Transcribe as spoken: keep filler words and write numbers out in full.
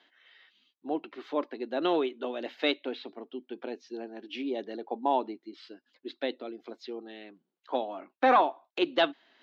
molto più forte che da noi, dove l'effetto è soprattutto i prezzi dell'energia e delle commodities rispetto all'inflazione core. Però è davvero